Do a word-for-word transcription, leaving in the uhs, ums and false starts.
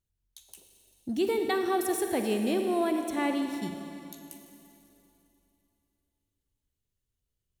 Gidan ɗan Hausa suka je nemo wani tarihi.